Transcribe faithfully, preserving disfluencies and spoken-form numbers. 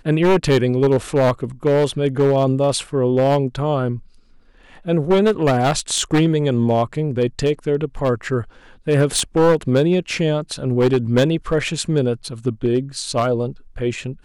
An irritating little flock of gulls may go on thus for a long time, and when at last, screaming and mocking, they take their departure, they have spoilt many a chance and wasted many precious minutes of the big, silent, patient